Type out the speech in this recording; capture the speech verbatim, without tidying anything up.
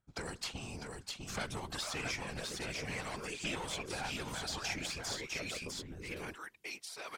thirteen, thirteen federal decision, decision, and on the heels of that, Massachusetts, Massachusetts, eight hundred, eight seven